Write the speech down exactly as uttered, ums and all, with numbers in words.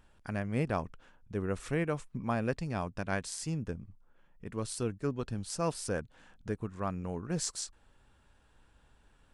and I made out they were afraid of my letting out that I had seen them. It was Sir Gilbert himself said they could run no risks.